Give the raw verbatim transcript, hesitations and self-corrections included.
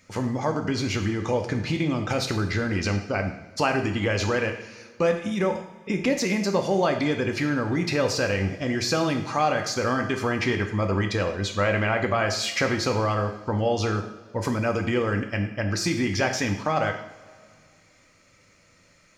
from Harvard Business Review called Competing on Customer Journeys. I'm, I'm flattered that you guys read it. But, you know, it gets into the whole idea that if you're in a retail setting and you're selling products that aren't differentiated from other retailers, right? I mean, I could buy a Chevy Silverado from Walser or from another dealer and, and, and receive the exact same product.